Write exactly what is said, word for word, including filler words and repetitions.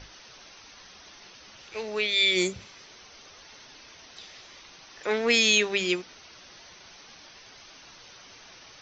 Oui. Oui, oui.